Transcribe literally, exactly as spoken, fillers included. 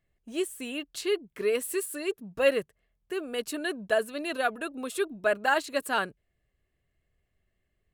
یہ سیٹ چھ گریٖسہٕ سۭتۍ بٔرتھ تہٕ مےٚ چھنہٕ دزوٕنہ ربڑک مشک برداشت گژھان۔